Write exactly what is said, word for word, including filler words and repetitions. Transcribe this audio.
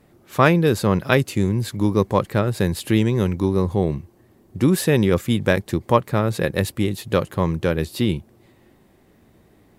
Find us on iTunes, Google Podcasts, and streaming on Google Home. Do send your feedback to podcast at s p h dot com dot s g.